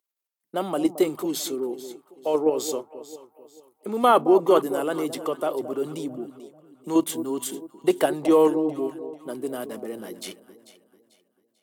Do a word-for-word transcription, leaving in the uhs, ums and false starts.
na mmalite nke usoro ọrụ ọzọ. Emume a bụ oge ọdịnala na-ejikọta obodo ndị Igbo n'otu n'otu dịka ndị ọrụ ugbo na ndị na-adabere na ji.